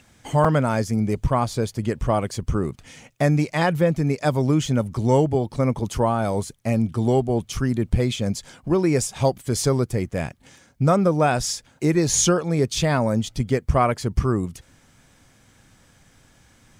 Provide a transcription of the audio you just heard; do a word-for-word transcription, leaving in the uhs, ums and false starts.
harmonizing the process to get products approved. And the advent and the evolution of global clinical trials and global treated patients really has helped facilitate that. Nonetheless, it is certainly a challenge to get products approved.